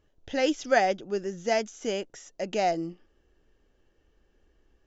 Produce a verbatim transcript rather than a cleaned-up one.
Place red with a Z six again.